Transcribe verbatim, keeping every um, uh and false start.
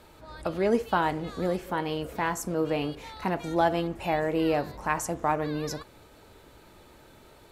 A really fun, really funny, fast-moving, kind of loving parody of classic Broadway music.